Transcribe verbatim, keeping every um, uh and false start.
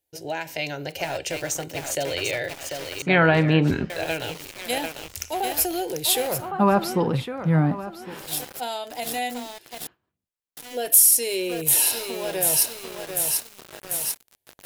laughing on the couch over something silly or silly. You know what I mean? I don't know. Yeah. Oh, absolutely. Sure. Oh, absolutely. Sure. You're right. Oh, absolutely. Um, and then let's see. Let's see. What else? What else? What else?